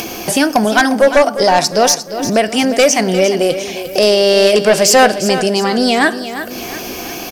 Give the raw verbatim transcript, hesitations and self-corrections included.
Comulgan un poco las dos vertientes a nivel de eh, el profesor me tiene manía